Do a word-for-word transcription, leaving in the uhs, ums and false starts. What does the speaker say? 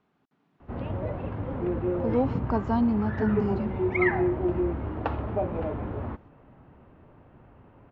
Плов в казане на тандыре.